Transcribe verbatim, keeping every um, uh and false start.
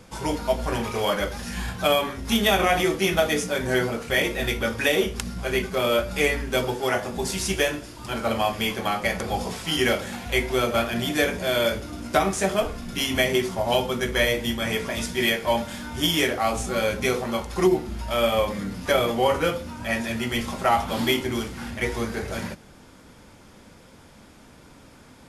groep opgenomen te worden. Um, tien jaar Radio tien, dat is een heugelijk feit en ik ben blij dat ik uh, in de bevoorrechte positie ben om het allemaal mee te maken en te mogen vieren. Ik wil dan aan ieder uh, dank zeggen die mij heeft geholpen erbij, die me heeft geïnspireerd om hier als uh, deel van de crew um, te worden en, en die me heeft gevraagd om mee te doen. En ik wil het een